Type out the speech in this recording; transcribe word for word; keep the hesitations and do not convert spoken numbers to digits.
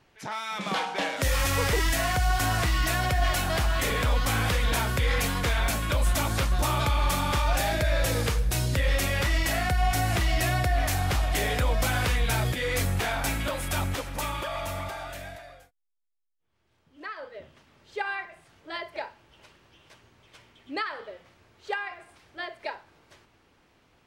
Time out there. Quiero bailar en la fiesta, don't stop the party. Yeah, yeah, yeah. Quiero bailar en la fiesta, don't stop the party. Malibu, sharks, let's go. Malibu, sharks, let's go.